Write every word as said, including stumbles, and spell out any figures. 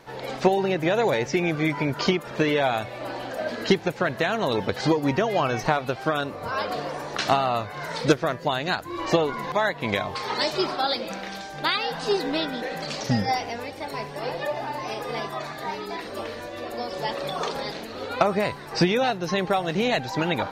folding it the other way, seeing if you can keep the uh, keep the front down a little bit. Because what we don't want is have the front uh, the front flying up. So far it can go. Mine keeps falling. Mine keeps maybe. So that every time I throw it, it like goes back to the front. Okay, so you have the same problem that he had just a minute ago.